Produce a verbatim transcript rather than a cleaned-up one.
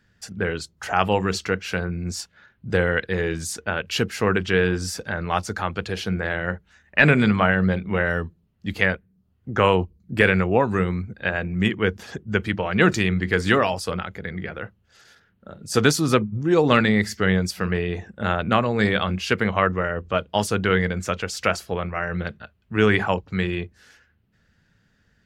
There's travel restrictions. There is uh, chip shortages and lots of competition there, and an environment where you can't go get in a war room and meet with the people on your team because you're also not getting together. Uh, so this was a real learning experience for me, uh, not only on shipping hardware, but also doing it in such a stressful environment really helped me